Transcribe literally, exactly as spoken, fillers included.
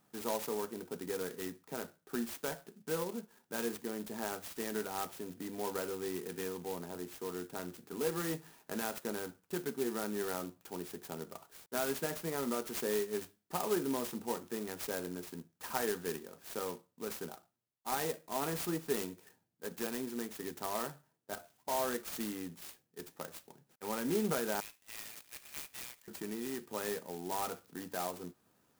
is also working to put together a kind of pre-spec build that is going to have standard options be more readily available and have a shorter time to delivery, and that's going to typically run you around twenty-six hundred bucks. Now, this next thing I'm about to say is probably the most important thing I've said in this entire video, so listen up. I honestly think that Jennings makes a guitar that far exceeds its price point. And what I mean by that is the opportunity to play a lot of three thousand